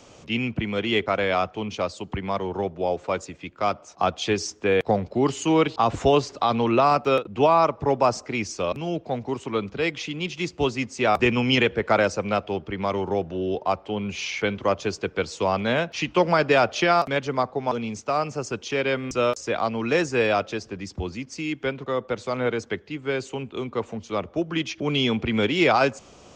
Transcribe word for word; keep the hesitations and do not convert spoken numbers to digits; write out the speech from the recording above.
din primărie, care atunci subprimarul Robu au falsificat aceste concursuri, a fost anulată doar proba scrisă, nu concursul întreg și nici dispoziția de numire pe care a semnat-o primarul Robu atunci pentru aceste persoane. Și tocmai de aceea mergem acum în instanță să cerem să se anuleze aceste dispoziții, pentru că persoanele respective sunt încă funcționari publici, unii în primărie, alții